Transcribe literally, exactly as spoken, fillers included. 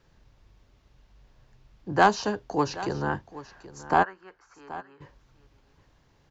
даша кошкина старые серии